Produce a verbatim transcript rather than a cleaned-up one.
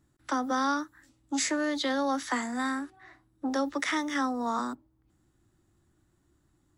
宝宝，你是不是觉得我烦了？你都不看看我。